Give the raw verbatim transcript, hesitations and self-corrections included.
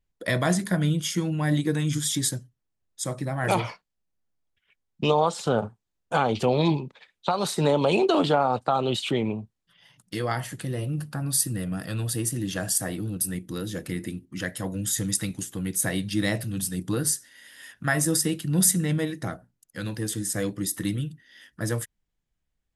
É basicamente uma Liga da Injustiça, só que da Marvel. Ah, nossa. Ah, então tá no cinema ainda ou já tá no streaming? Eu acho que ele ainda tá no cinema. Eu não sei se ele já saiu no Disney Plus, já que ele tem, já que alguns filmes têm costume de sair direto no Disney Plus, mas eu sei que no cinema ele tá. Eu não tenho se ele saiu pro streaming, mas é um